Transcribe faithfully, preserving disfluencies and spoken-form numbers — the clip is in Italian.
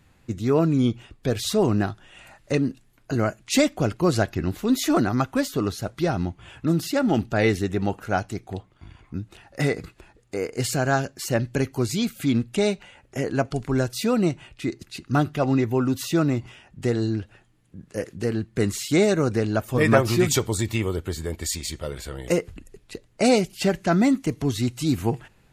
di ogni persona. E, allora, c'è qualcosa che non funziona, ma questo lo sappiamo. Non siamo un paese democratico e, e, e sarà sempre così finché eh, la popolazione ci, ci manca un'evoluzione del, de, del pensiero, della formazione. Lei dà un giudizio positivo del presidente Sisi, padre Samir? È, è certamente positivo.